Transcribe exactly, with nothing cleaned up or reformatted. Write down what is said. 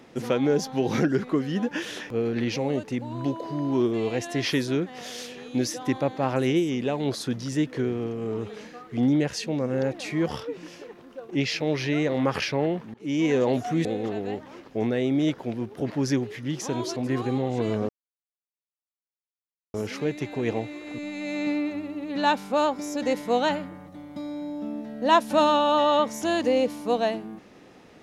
Fameuse pour le Covid. Euh, les gens étaient beaucoup euh, restés chez eux, ne s'étaient pas parlé. Et là, on se disait qu'une immersion dans la nature, échanger en marchant. Et euh, en plus, on, on a aimé qu'on veut proposer au public. Ça nous semblait vraiment euh, euh, chouette et cohérent. La force des forêts, la force des forêts.